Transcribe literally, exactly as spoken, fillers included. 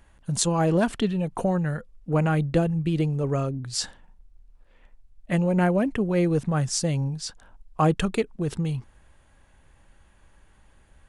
And so I left it in a corner when I'd done beating the rugs. And when I went away with my things, I took it with me.